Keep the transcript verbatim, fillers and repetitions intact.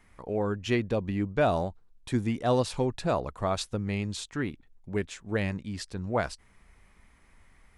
or J W Bell, to the Ellis Hotel across the main street, which ran east and west.